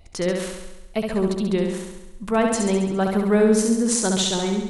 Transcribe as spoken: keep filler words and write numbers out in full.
Brightening like a rose in the sunshine.